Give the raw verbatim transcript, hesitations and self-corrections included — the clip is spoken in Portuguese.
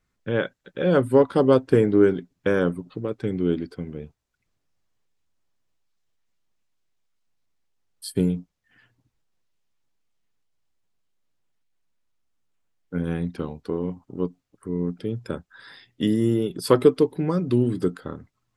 É, é, vou acabar tendo ele. É, vou acabar tendo ele também. Sim. É, então, tô, vou, vou tentar. E só que eu tô com uma dúvida, cara.